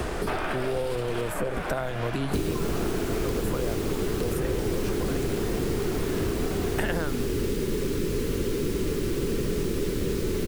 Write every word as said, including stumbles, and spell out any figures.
estuvo de oferta en Origin, creo que fue a doce euros por ahí.